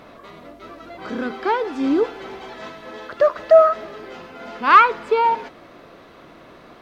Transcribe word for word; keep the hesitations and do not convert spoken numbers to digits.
Крокодил. Кто-кто? Катя.